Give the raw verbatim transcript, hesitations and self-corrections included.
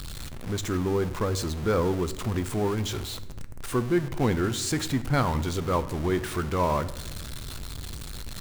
Mister Lloyd Price's bell was twenty-four inches. For big pointers, sixty pounds is about the weight for dog.